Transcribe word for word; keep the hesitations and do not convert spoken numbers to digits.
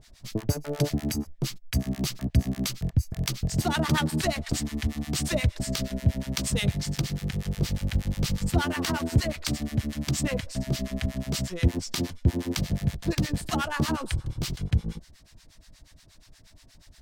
Slaughterhouse fixed, fixed, fixed. Slaughterhouse fixed, fixed, fixed. The new slaughterhouse.